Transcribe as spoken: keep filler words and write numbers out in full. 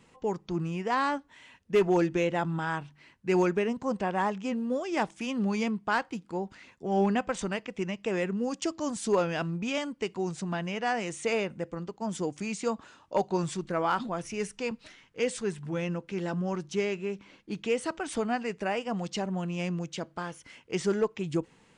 oportunidad de volver a amar, de volver a encontrar a alguien muy afín, muy empático, o una persona que tiene que ver mucho con su ambiente, con su manera de ser, de pronto con su oficio o con su trabajo. Así es que eso es bueno, que el amor llegue y que esa persona le traiga mucha armonía y mucha paz. Eso es lo que yo